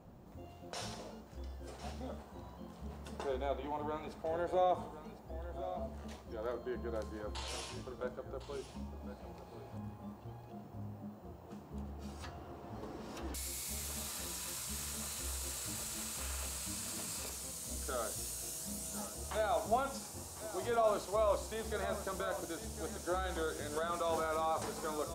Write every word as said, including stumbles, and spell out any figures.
Okay, now do you want to round these corners off? Round these corners off? Yeah, that would be a good idea. Put it back up there, please. Put it back up there, please. Okay. Now, once we get all this well, Steve's going to have to come back with, this, with the grinder and round all that off. It's going to look